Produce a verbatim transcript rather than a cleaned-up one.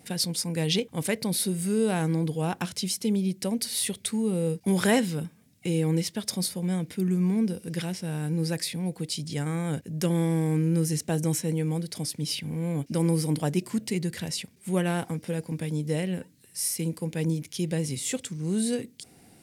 façon de s'engager. En fait, on se veut à un endroit artiviste et militante. Surtout, euh, on rêve et on espère transformer un peu le monde grâce à nos actions au quotidien, dans nos espaces d'enseignement, de transmission, dans nos endroits d'écoute et de création. Voilà un peu la compagnie d'Elle. C'est une compagnie qui est basée sur Toulouse,